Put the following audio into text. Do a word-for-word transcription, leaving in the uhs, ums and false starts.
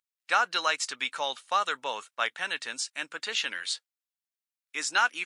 God delights to be called Father both by penitents and petitioners. Is not